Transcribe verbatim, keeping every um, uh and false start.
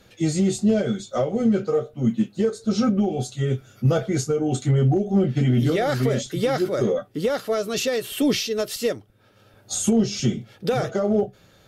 Изъясняюсь, а вы мне трактуете тексты жидовские, написанные русскими буквами, переведенные в греческий язык. Яхве означает «сущий над всем». Сущий? Да. На кого?